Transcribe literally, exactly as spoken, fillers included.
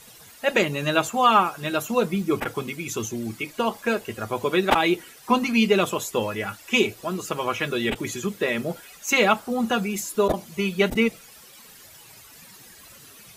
Ebbene, nella sua, nella sua video che ha condiviso su TikTok, che tra poco vedrai, condivide la sua storia, che quando stava facendo gli acquisti su Temu si è appunto visto degli addetti